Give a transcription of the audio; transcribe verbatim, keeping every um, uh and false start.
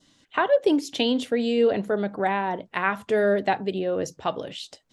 How did things change for you and for McRad after that video is published?